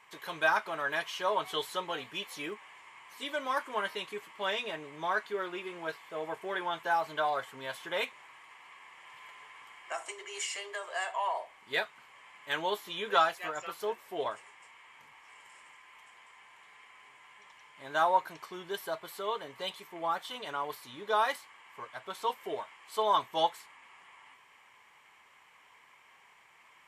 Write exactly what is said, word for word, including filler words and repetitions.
to come back on our next show until somebody beats you. Steve and Mark, I want to thank you for playing, and Mark, you are leaving with over forty-one thousand dollars from yesterday. Nothing to be ashamed of at all. Yep. And we'll see you guys for episode four. And that will conclude this episode, and thank you for watching, and I will see you guys for episode four. So long, folks.